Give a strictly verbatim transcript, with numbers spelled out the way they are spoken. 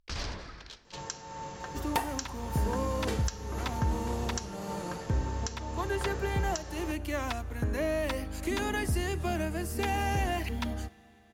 do meu conforto, amor. Com disciplina tive que aprender que horas se para vencer.